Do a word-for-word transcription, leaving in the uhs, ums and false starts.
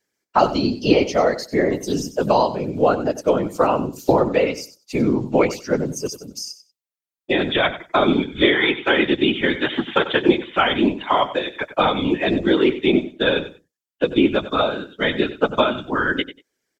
how the E H R experience is evolving, one that's going from form-based to voice-driven systems. Yeah, Jack, I'm very excited to be here. This is such an exciting topic, um, and really seems to, to be the buzz, right? It's the buzzword